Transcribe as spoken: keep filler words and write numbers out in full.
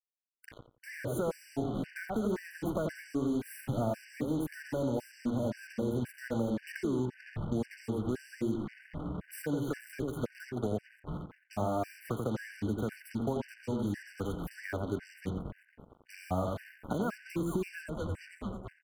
So, after the by movie, uh, X-Men one had Amazing Spider-Man two, which was really finished the sequel, uh, for some reason, because important movies for the have a good thing. Uh, I know,